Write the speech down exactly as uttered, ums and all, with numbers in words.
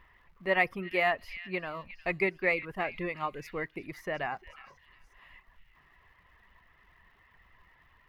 that I can get, you know, a good grade without doing all this work that you've set up.